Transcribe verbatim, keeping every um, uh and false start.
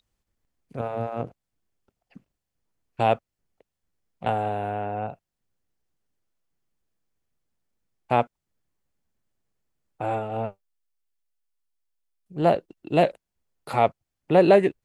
เอ่อครับอ่าครับอ่าและและครับและและ